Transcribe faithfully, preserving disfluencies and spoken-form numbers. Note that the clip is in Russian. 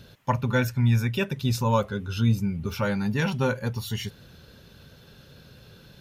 В португальском языке такие слова, как «жизнь», «душа» и «надежда» — это существует.